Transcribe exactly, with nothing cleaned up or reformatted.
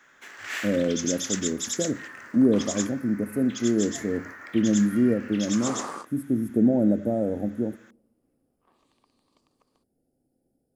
euh, de la fraude fiscale, où euh, par exemple une personne peut être pénalisée euh, pénalement puisque justement elle n'a pas euh, rempli en